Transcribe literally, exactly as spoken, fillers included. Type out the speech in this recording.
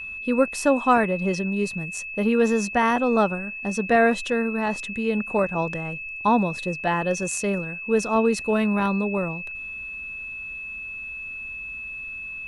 He worked so hard at his amusements that he was as bad a lover as a barrister who has to be in court all day, almost as bad as a sailor who is always going round the world.